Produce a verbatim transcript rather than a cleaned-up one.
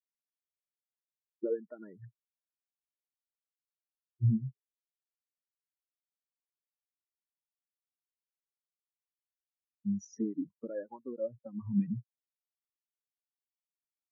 la ventana ahí. Ujú. En serio, ¿para allá cuántos grados está más o menos?